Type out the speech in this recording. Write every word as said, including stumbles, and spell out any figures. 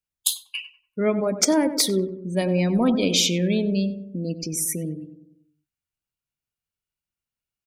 Robo tatu za mia moja ishirini ni tisini.